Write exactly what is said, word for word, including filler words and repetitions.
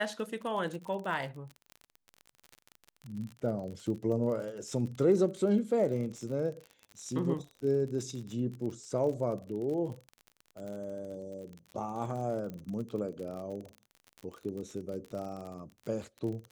acha que eu fico aonde? Em qual bairro? Então, se o plano é- são três opções diferentes, né? Se Uhum. você decidir por Salvador, é, Barra é muito legal, porque você vai estar perto